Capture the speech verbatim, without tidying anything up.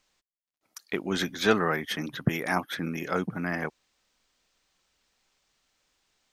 It was exhilarating to be out in the open air.